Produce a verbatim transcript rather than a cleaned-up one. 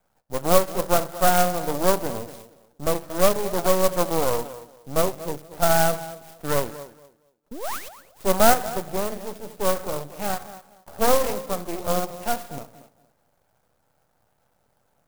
The road that runs found in the wilderness, make ready the way of the Lord, make his paths straight. So Mark begins his historical account quoting from the Old Testament.